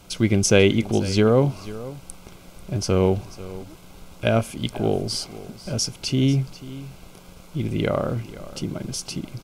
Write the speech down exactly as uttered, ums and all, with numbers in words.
So we can say equals zero, and so f equals s of t, e to the r, t minus t.